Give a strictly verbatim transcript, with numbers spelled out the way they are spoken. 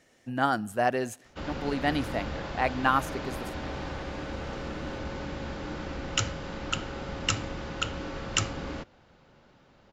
nuns. That is, don't believe anything. Agnostic is the